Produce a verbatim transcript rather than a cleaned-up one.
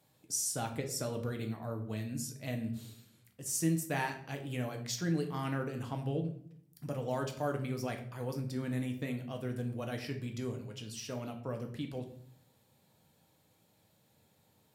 suck at celebrating our wins. And since that, I, you know, I'm extremely honored and humbled. But a large part of me was like, I wasn't doing anything other than what I should be doing, which is showing up for other people,